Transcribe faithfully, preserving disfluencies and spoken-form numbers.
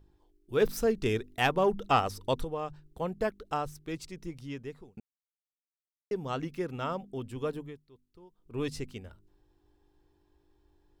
ওয়েবসাইটের 'about us' অথবা 'contact us' পেজটিতে গিয়ে দেখুন মালিকের নাম ও যোগাযোগের তথ্য রয়েছে কিনা।